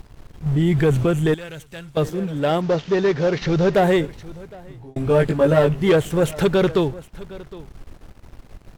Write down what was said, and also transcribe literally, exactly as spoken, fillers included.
मी गजबजलेल्या रस्त्यांपासून लांब असलेले घर शोधत आहे. गोंगाट मला अगदी अस्वस्थ करतो.